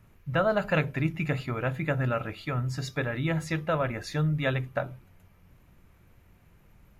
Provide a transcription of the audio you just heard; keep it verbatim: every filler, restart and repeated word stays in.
Dadas las características geográficas de la región se esperaría cierta variación dialectal.